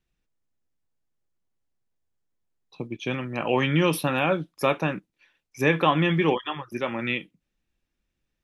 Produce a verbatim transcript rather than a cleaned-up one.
Tabii canım ya, oynuyorsan eğer zaten zevk almayan biri oynamaz İrem. Hani